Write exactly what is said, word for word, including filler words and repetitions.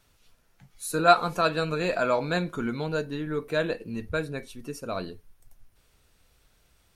Cela interviendrait alors même que le mandat d'élu local n'est pas une activité salariée.